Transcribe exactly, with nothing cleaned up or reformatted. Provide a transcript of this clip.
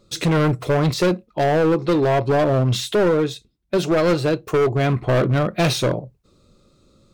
can earn points at all of the Loblaw-owned stores, as well as at program partner Esso.